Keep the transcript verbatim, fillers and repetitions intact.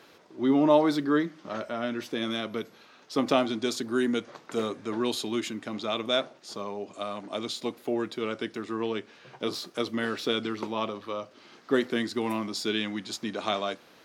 we won't always agree. I, I understand that, but sometimes in disagreement, the, the real solution comes out of that. So um, I just look forward to it. I think there's a really, as, as Mayor said, there's a lot of uh, great things going on in the city, and we just need to highlight